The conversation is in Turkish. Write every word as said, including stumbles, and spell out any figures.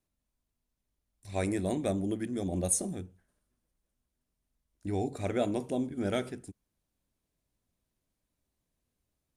Hangi lan? Ben bunu bilmiyorum. Anlatsana. Yok harbi anlat lan, bir merak ettim.